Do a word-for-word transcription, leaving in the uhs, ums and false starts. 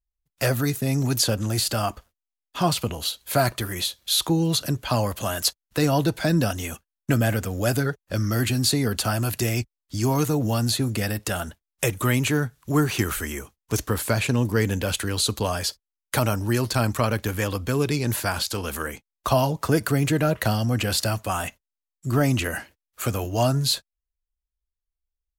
everything would suddenly stop. Hospitals, factories, schools, and power plants, they all depend on you. No matter the weather, emergency, or time of day, you're the ones who get it done. At Grainger, we're here for you with professional-grade industrial supplies. Count on real-time product availability and fast delivery. Call, click Grainger dot com, or just stop by. Grainger, for the ones